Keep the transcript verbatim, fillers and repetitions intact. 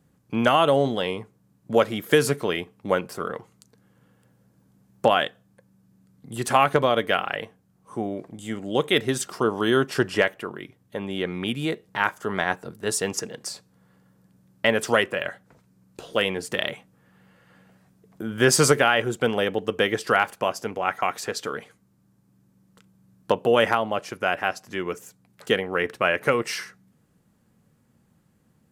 not only what he physically went through, but you talk about a guy who you look at his career trajectory in the immediate aftermath of this incident, and it's right there, plain as day. This is a guy who's been labeled the biggest draft bust in Blackhawks history. But boy, how much of that has to do with getting raped by a coach.